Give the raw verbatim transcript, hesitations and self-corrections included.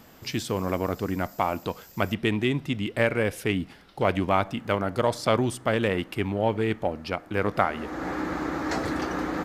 ci sono lavoratori in appalto, ma dipendenti di R F I, coadiuvati da una grossa ruspa E L E I che muove e poggia le rotaie.